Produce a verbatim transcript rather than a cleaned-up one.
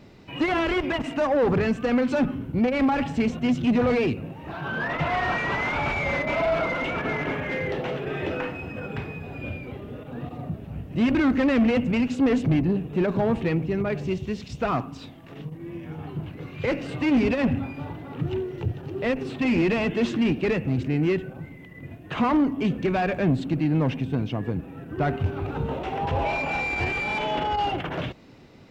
Det er i beste overensstemmelse med marxistisk ideologi. De bruker nemlig et virksomhetsmiddel til å komme frem til en marxistisk stat. Et styre, et styre etter slike retningslinjer kan ikke være ønsket i det norske studentersamfunn. Takk.